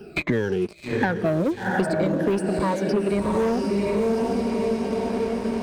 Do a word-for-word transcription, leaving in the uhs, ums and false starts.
Journey. Our goal is to increase the positivity in the world.